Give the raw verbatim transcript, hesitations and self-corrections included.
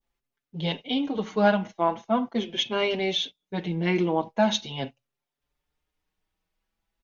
Gjin inkelde foarm fan famkesbesnijenis wurdt yn Nederlân tastien.